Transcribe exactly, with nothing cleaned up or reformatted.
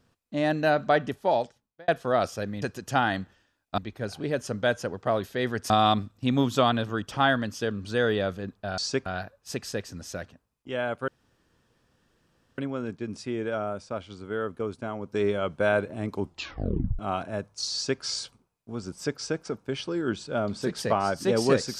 And uh, by default, bad for us, I mean, at the time, uh, because we had some bets that were probably favorites. Um, he moves on as retirement, Zverev, in uh, six, uh, six six in the second. Yeah, for anyone that didn't see it, uh, Sasha Zverev goes down with a uh, bad ankle uh, at six. Was it six six officially or um, six, six five? Six, yeah, it was six, six